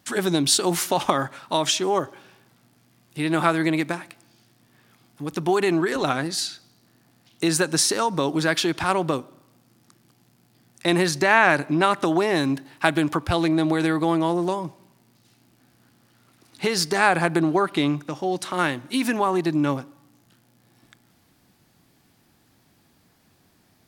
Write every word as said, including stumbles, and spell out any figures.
driven them so far offshore. He didn't know how they were going to get back. And what the boy didn't realize is that the sailboat was actually a paddle boat. And his dad, not the wind, had been propelling them where they were going all along. His dad had been working the whole time, even while he didn't know it.